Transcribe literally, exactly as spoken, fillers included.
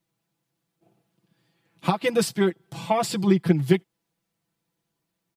How can the Spirit possibly convict